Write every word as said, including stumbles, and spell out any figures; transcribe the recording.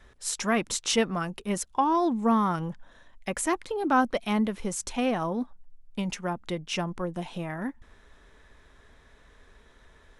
Striped Chipmunk is all wrong, excepting about the end of his tail, interrupted Jumper the Hare.